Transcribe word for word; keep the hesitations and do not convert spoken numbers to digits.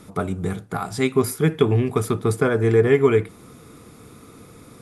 libertà, sei costretto comunque a sottostare a delle regole